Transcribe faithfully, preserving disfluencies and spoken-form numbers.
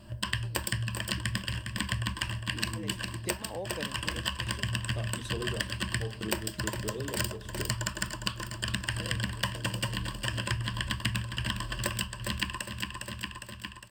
E tem uma ópera. Tá, isso é legal. Ópera do YouTube é legal, posso ver.